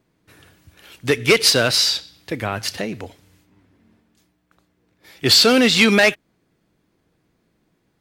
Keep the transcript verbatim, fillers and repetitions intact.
that gets us to God's table. As soon as you make